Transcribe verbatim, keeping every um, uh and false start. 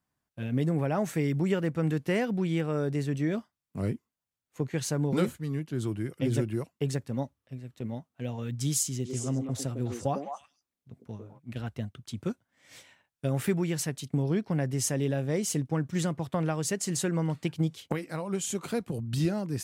Euh, mais donc voilà, on fait bouillir des pommes de terre, bouillir euh, des œufs durs. Oui. Il faut cuire sa morue. neuf minutes les œufs durs. Les exact- œufs durs. Exactement, exactement. Alors euh, dix, ils étaient vraiment conservés au froid, donc pour euh, gratter un tout petit peu. Euh, on fait bouillir sa petite morue qu'on a dessalée la veille. C'est le point le plus important de la recette, c'est le seul moment technique. Oui, alors le secret pour bien